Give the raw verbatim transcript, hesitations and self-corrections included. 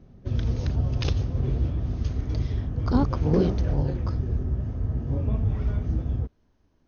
Как воет волк.